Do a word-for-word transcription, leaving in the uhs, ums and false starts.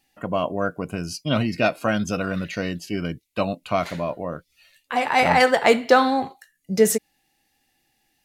about work with his, you know, he's got friends that are in the trades too. They don't talk about work. I, I, um, I, I don't disagree.